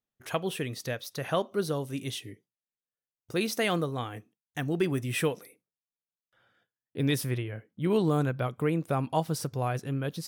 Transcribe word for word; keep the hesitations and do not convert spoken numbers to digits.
troubleshooting steps to help resolve the issue. Please stay on the line and we'll be with you shortly. In this video, you will learn about Green Thumb office supplies emergency